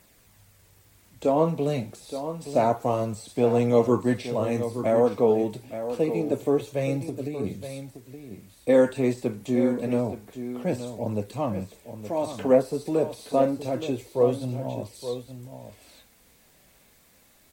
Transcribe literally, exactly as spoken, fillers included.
Dawn blinks, Dawn saffron spilling over ridgelines, marigold, plating the first veins of leaves. Air taste of dew and oak, crisp on the tongue, frost caresses lips, sun touches frozen moss.